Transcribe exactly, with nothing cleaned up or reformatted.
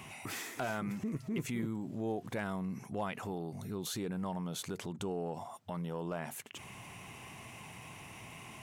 Um, if you walk down Whitehall, you'll see an anonymous little door on your left.